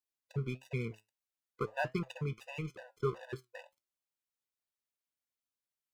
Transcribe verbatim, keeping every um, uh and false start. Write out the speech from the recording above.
can be changed, but nothing can be changed until it is changed.